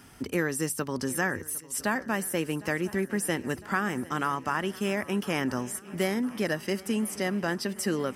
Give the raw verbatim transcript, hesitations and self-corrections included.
Irresistible desserts. Start by saving thirty-three percent with Prime on all body care and candles. Then get a fifteen stem bunch of tulips